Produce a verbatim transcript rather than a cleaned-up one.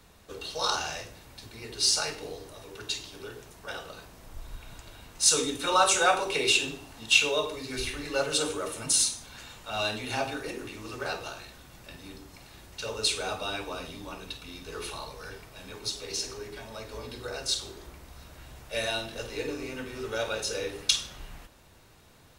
apply to be a disciple of a particular rabbi. So you'd fill out your application, you'd show up with your three letters of reference, uh, and you'd have your interview with a rabbi. And you'd tell this rabbi why you wanted to be their follower, and it was basically kind of like going to grad school. And at the end of the interview, the rabbi would say,